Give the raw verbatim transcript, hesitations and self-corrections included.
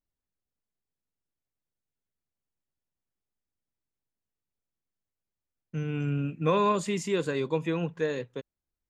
Mm, no, no, sí, sí, o sea, yo confío en ustedes,